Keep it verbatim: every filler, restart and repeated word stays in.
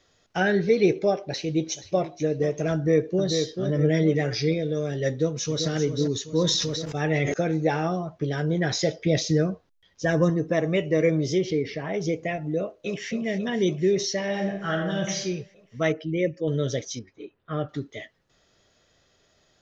Enlever les portes, parce qu'il y a des petites portes là, de trente-deux pouces. On aimerait l'élargir, là, le double soixante-douze pouces, faire un corridor, puis l'emmener dans cette pièce-là. Ça va nous permettre de remiser ces chaises et tables-là. Et finalement, les deux salles en entier vont être libres pour nos activités, en tout temps.